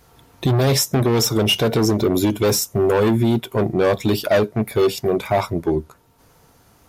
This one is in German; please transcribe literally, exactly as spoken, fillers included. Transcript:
Die nächsten größeren Städte sind im Südwesten Neuwied und nördlich Altenkirchen und Hachenburg.